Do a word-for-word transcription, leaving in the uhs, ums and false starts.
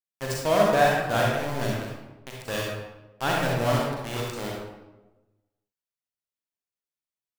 As far back as I can remember, he said, I have wanted to be a soldier.